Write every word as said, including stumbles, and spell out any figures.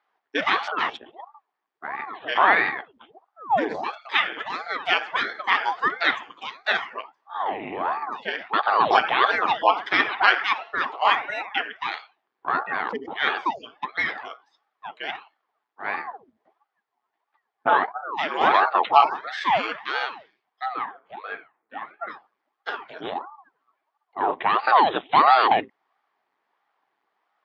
Okay, fine.